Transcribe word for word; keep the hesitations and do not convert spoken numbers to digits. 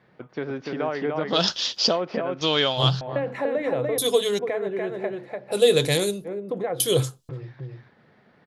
就是起到一个这么消遣的作用啊。但是太累了，最后就是干的就是太太太累了，感觉动不下去了。嗯嗯。